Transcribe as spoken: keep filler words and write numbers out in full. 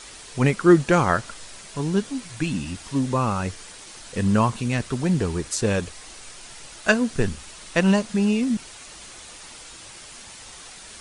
When it grew dark, a little bee flew by, and knocking at the window it said, "Open, and let me in."